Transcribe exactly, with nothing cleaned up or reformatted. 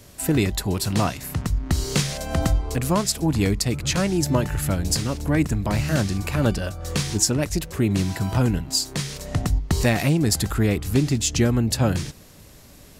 Filia Tour to life. Advanced Audio take Chinese microphones and upgrade them by hand in Canada with selected premium components. Their aim is to create vintage German tone.